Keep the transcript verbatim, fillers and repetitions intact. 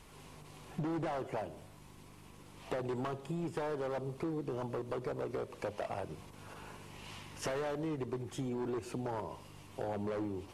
diudahkan dan dimaki saya dalam tu dengan berbagai-bagai perkataan. Saya ni dibenci oleh semua orang Melayu.